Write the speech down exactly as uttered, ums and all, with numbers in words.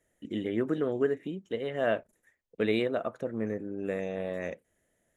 العيوب اللي موجودة فيه تلاقيها قليلة أكتر من ال